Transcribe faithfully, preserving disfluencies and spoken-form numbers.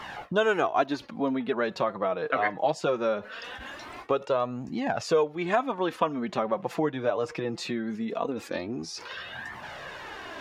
No, no, no. I just when we get ready to talk about it. Okay. Um, also the, but um, yeah. So we have a really fun movie to talk about. Before we do that, let's get into the other things.